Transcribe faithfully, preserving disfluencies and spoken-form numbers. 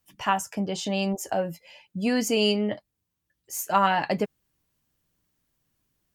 past conditionings of using uh, a different